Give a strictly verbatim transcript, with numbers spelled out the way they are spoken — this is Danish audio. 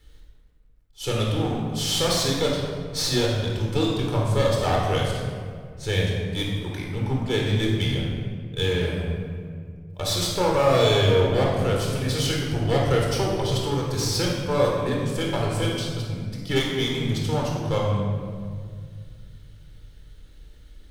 Så når du så sikkert siger, at du ved, det kom før StarCraft, så jeg tænkte, okay, nu googler jeg lige lidt mere. Øh, og så står der øh, Warcraft, fordi så søgte jeg på Warcraft to, og så stod der december nitten femoghalvfems. Det giver ikke mening, hvis toren skulle komme